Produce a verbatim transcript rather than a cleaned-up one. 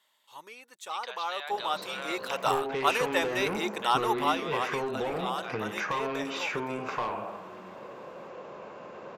હમીદ ચાર બાળકોમાંથી એક હતા અને તેમને એક નાનો ભાઈ વાહિદ અલી ખાન અને બે બહેનો હતી.